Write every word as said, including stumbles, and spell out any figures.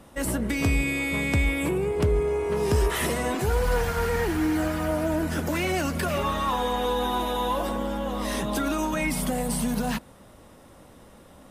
It's a beat. And on we'll go through the wastelands, through the